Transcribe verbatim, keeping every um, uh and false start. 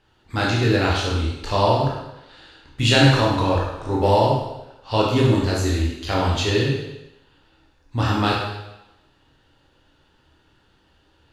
مجید درخشانی تار، بیژن کامگار رباب، هادی منتظری کمانچه، محمد